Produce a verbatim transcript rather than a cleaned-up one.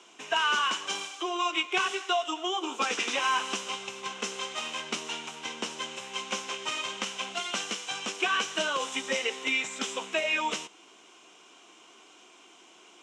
Tá, com o Logicard todo mundo vai brilhar. Cartão de benefícios, sorteios.